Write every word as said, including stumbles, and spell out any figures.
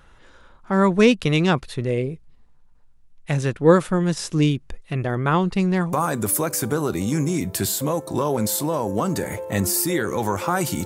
are awakening up today, as it were from a sleep, and are mounting their... Provide the flexibility you need to smoke low and slow one day and sear over high heat